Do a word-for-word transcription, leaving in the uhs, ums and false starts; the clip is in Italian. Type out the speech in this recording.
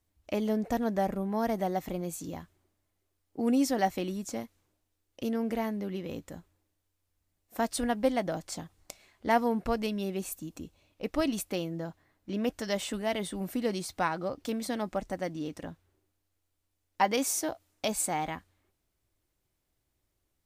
è lontano dal rumore e dalla frenesia, un'isola felice in un grande uliveto. Faccio una bella doccia, lavo un po' dei miei vestiti e poi li stendo, li metto ad asciugare su un filo di spago che mi sono portata dietro. Adesso è sera.